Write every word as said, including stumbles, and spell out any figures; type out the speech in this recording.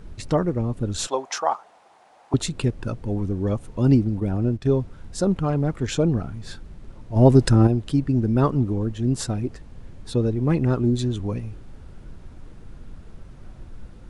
He started off at a slow trot, which he kept up over the rough, uneven ground until sometime after sunrise, all the time keeping the mountain gorge in sight so that he might not lose his way.